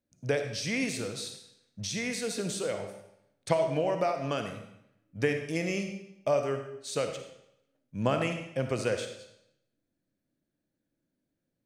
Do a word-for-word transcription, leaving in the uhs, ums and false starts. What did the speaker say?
that Jesus, Jesus himself, talked more about money than any other subject. Money and possessions.